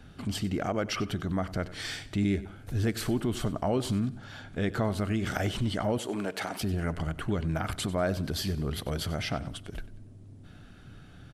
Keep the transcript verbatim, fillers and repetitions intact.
hier die Arbeitsschritte gemacht hat. Die sechs Fotos von außen, äh, Karosserie, reichen nicht aus, um eine tatsächliche Reparatur nachzuweisen. Das ist ja nur das äußere Erscheinungsbild.